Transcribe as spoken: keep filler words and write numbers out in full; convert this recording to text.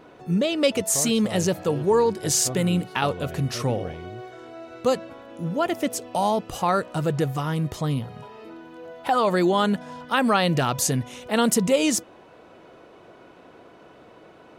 may make it seem as if the world is spinning out of control. But what if it's all part of a divine plan? Hello everyone, I'm Ryan Dobson, and on today's